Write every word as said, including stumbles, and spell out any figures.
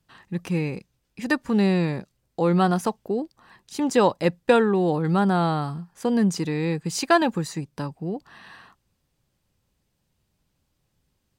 이렇게 휴대폰을 얼마나 썼고 심지어 앱별로 얼마나 썼는지를 그 시간을 볼 수 있다고.